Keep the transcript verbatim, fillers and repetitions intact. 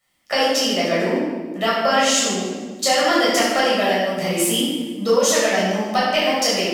ಕೈಚೀಲಗಳು, rubber shoe, ಚರ್ಮದ ಚಪ್ಪಲಿಗಳನ್ನು ಧರಿಸಿ ದೋಷಗಳನ್ನು ಪತ್ತೆ ಹಚ್ಚಬೇಕು.